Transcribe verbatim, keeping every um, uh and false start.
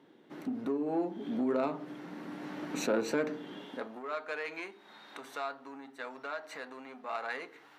दो गुणा सड़सठ, जब गुणा करेंगे तो सात दूनी चौदह, छः दूनी बारह, एक